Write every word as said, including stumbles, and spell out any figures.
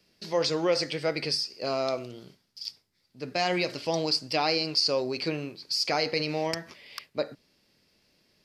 For Zero sixty-five because um, the battery of the phone was dying, so we couldn't Skype anymore. But